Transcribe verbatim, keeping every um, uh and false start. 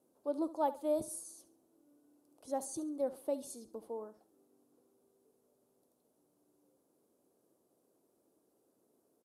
would look like this, because I've seen their faces before.